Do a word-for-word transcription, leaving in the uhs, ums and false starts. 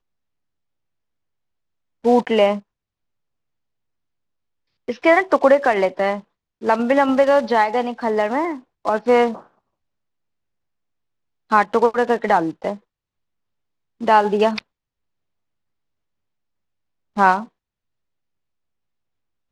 कूट ले। इसके ना टुकड़े कर लेते हैं, लंबे लंबे तो जाएगा नहीं खल्लड़ में। और फिर हाँ, टुकड़े करके डाल देते हैं। डाल दिया। हाँ।